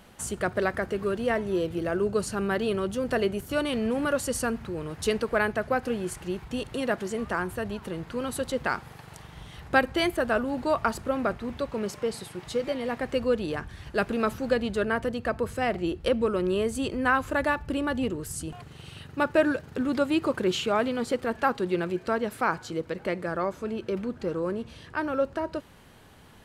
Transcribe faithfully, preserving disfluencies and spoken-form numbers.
Per la categoria allievi, la Lugo San Marino, giunta all'edizione numero sessantuno, centoquarantaquattro gli iscritti in rappresentanza di trentuno società. Partenza da Lugo a sprombattuto come spesso succede nella categoria. La prima fuga di giornata di Capoferri e Bolognesi naufraga prima di Russi. Ma per Ludovico Crescioli non si è trattato di una vittoria facile perché Garofoli e Butteroni hanno lottato